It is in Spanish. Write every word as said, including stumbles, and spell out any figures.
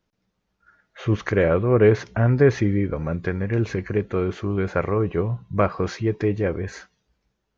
Sus creadores han decidido mantener el secreto de su desarrollo bajo siete llaves.